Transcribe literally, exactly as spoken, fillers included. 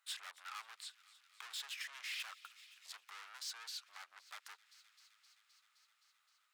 سُہ لَبنہٕ آمٕژ پُلسَس چھُ یہِ شک زِ بولنَس ٲس مرنہٕ پتہٕ